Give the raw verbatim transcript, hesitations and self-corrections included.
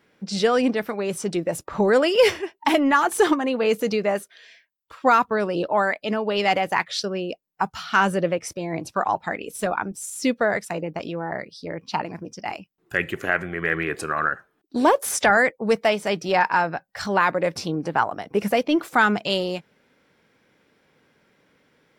jillion different ways to do this poorly and not so many ways to do this properly or in a way that is actually a positive experience for all parties. So I'm super excited that you are here chatting with me today. Thank you for having me, Mamie. It's an honor. Let's start with this idea of collaborative team development, because I think from a